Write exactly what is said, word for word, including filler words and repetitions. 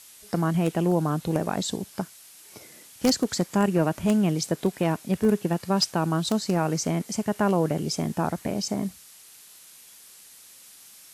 auttamaan heitä luomaan tulevaisuutta. Keskukset tarjoavat hengellistä tukea ja pyrkivät vastaamaan sosiaaliseen sekä taloudelliseen tarpeeseen.